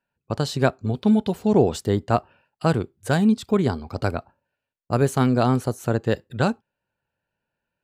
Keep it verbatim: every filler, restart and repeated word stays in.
私がもともとフォローしていたある在日コリアンの方が、安倍さんが暗殺されてラッ